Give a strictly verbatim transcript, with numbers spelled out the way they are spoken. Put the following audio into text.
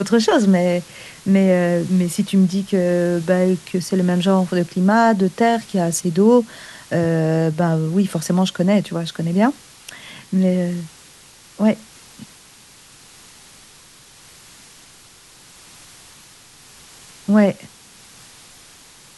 autre chose, mais, mais, euh, mais si tu me dis que, bah, que c'est le même genre de climat, de terre, qu'il y a assez d'eau, euh, ben oui, forcément, je connais, tu vois, je connais bien. Mais euh, ouais, ouais.